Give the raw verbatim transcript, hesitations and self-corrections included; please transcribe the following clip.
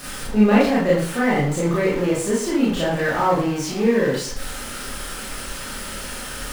We might have been friends and greatly assisted each other all these years.